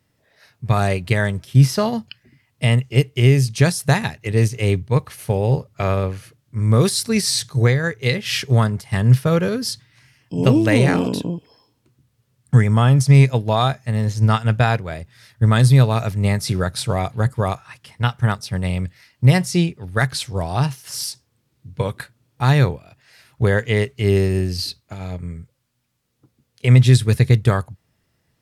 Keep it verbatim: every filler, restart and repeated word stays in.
by Garen Kiesel. And it is just that. It is a book full of mostly square-ish one ten photos. The Ooh. layout reminds me a lot, and it is not in a bad way, reminds me a lot of Nancy Rexroth, Rexroth, I cannot pronounce her name, Nancy Rexroth's book, Iowa, where it is um, images with like a dark